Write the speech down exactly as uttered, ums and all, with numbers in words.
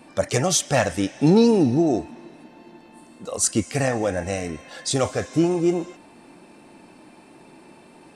perquè no es perdi ningú dels qui creuen en ell, sinó que tinguin